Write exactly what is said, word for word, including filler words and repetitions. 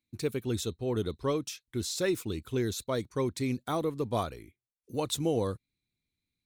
scientifically supported approach to safely clear spike protein out of the body. What's more,